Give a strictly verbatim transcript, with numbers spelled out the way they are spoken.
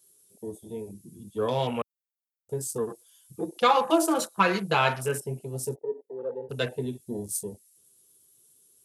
Curso de idioma, professor. O qual quais são as qualidades, assim, que você procura dentro daquele curso?